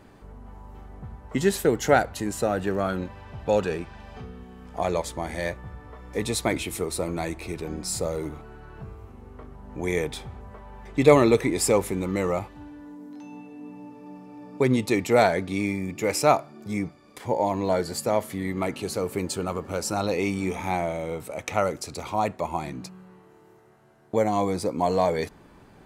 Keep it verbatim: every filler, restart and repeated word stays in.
You just feel trapped inside your own body. I lost my hair. It just makes you feel so naked and so weird. You don't want to look at yourself in the mirror. When you do drag, you dress up. You put on loads of stuff, you make yourself into another personality, you have a character to hide behind. When I was at my lowest,